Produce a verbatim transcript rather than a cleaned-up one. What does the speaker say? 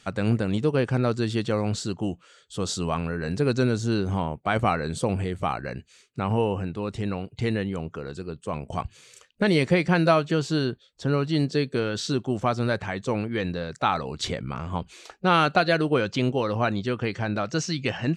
啊等等，你都可以看到这些交通事故所死亡的人，这个真的是、哦、白发人送黑发人，然后很多天龙天人永隔的这个状况。那你也可以看到，就是陈柔縉这个事故发生在台中院的大楼前嘛，齁。那大家如果有经过的话，你就可以看到，这是一个很